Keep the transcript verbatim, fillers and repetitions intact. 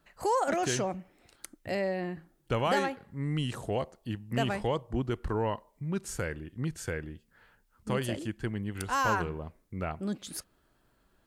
Хорошо. Е, давай, давай мій ход, і мій давай. ход буде про міцелій. Міцелій. Той, міцелій? Який ти мені вже спалила. Да. Ну,